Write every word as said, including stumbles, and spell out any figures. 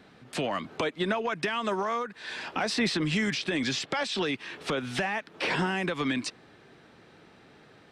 for him. But you know what? Down the road, I see some huge things, especially for that kind of a mentality.